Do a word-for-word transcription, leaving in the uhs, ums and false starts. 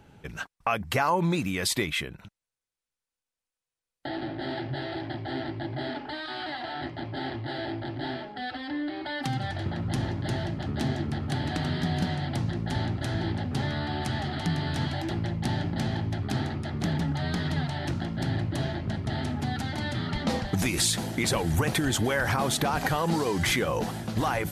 A Gow Media station. This is a Renters Warehouse dot com roadshow, live